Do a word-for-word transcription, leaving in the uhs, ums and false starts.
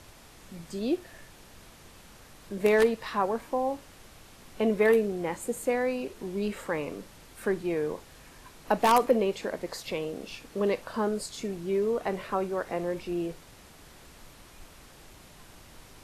deep, very powerful, and very necessary reframe for you about the nature of exchange when it comes to you and how your energy